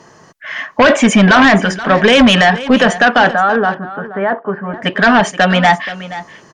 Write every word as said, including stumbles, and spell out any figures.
Otsisin lahendust probleemile, kuidas tagada allasutuste jätkusuutlik rahastamine.